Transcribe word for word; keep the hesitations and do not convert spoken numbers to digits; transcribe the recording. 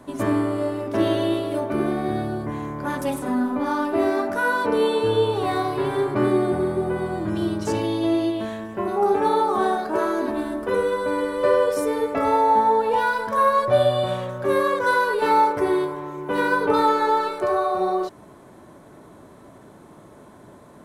水清く風爽やかに歩む道、心明るく健やかに輝く山と